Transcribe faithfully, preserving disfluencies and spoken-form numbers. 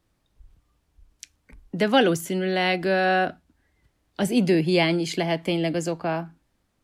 De valószínűleg az időhiány is lehet tényleg az oka